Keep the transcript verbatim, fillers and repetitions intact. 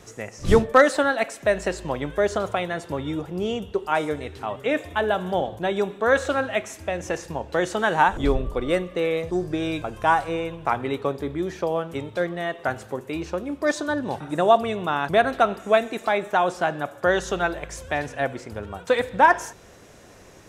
business. Yung personal expenses mo, yung personal finance mo, you need to iron it out. If alam mo na yung personal expenses mo, personal ha, yung kuryente, tubig, pagkain, family contribution, internet, transportation, yung personal mo. Ginawa mo yung math, meron kang twenty-five thousand na personal expense every single month. So if that's